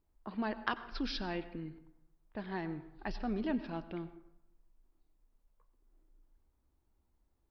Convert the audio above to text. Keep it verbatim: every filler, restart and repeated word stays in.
auch mal abzuschalten daheim als Familienvater.